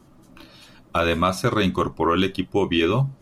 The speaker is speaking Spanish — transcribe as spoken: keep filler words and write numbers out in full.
Además se reincorporó el equipo Oviedo.